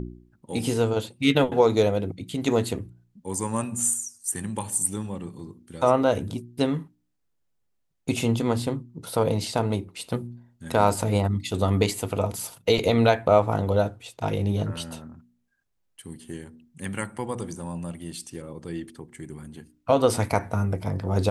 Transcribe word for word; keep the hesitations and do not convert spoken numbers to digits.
O, iki sıfır. Yine gol göremedim. İkinci maçım. o zaman s- senin bahtsızlığın var o, o biraz. Sonra gittim. Üçüncü maçım. Bu sefer eniştemle gitmiştim. Evet. Galatasaray yenmiş o zaman beş sıfır altı sıfır. E, Emrah Baba falan gol atmış. Daha yeni gelmişti. Ha, çok iyi. Emrak Baba da bir zamanlar geçti ya. O da iyi bir topçuydu bence. O da sakatlandı kanka.